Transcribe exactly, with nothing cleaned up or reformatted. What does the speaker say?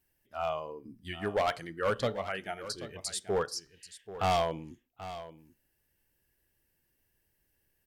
Um, you, you're rocking it. We already talked about how you got into, into sports. Into sports. Um, um,